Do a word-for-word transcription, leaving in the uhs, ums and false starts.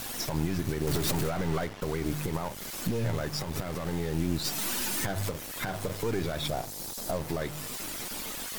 some music videos or something. I didn't like the way they came out. Yeah. And like sometimes I didn't even use half the half the footage I shot of like